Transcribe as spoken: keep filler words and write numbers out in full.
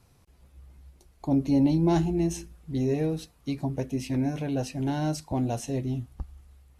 Contiene imágenes, videos y competiciones relacionadas con la serie.